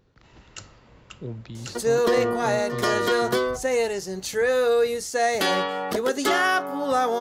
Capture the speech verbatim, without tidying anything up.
Убийство. To be quiet, cause you'll say it isn't true. You say, hey, you were the apple I want.